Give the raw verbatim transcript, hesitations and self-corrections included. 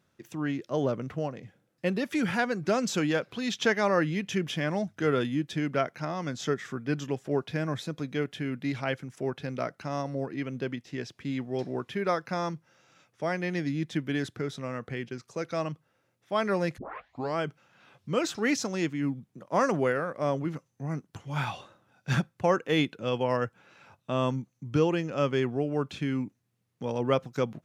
three eleven twenty. And if you haven't done so yet, please check out our YouTube channel. Go to youtube dot com and search for Digital four ten, or simply go to D four ten dot com or even W T S P World War Two dot com. Find any of the YouTube videos posted on our pages, click on them, find our link, subscribe. Most recently, if you aren't aware, uh, we've run, wow, part eight of our um, building of a World War Two, well, a replica